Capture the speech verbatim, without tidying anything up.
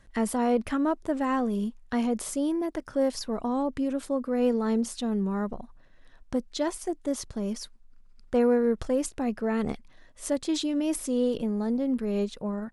As I had come up the valley, I had seen that the cliffs were all beautiful gray limestone marble, but just at this place they were replaced by granite, such as you may see in London Bridge or